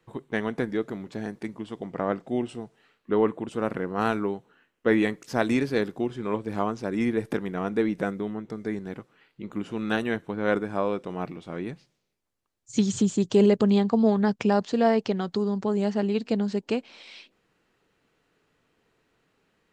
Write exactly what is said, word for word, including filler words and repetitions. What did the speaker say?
Ju- Tengo entendido que mucha gente incluso compraba el curso, luego el curso era re malo, pedían salirse del curso y no los dejaban salir y les terminaban debitando un montón de dinero, incluso un año después de haber dejado de tomarlo, ¿sabías? Sí, sí, sí, que le ponían como una cláusula de que no tú no podías salir, que no sé qué.